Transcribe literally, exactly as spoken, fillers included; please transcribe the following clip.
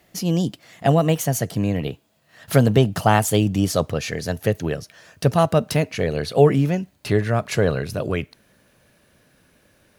is unique and what makes us a community. From the big Class A diesel pushers and fifth wheels to pop-up tent trailers or even teardrop trailers that wait